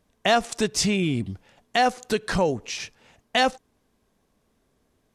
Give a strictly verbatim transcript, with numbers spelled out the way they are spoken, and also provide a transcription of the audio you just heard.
F the team. F the coach. F